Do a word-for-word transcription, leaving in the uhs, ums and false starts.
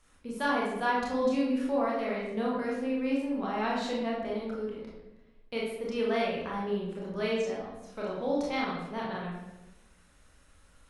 Besides, as I've told you before, there is no earthly reason why I shouldn't have been included. It's the delay, I mean, for the Blaisdells, for the whole town, for that matter."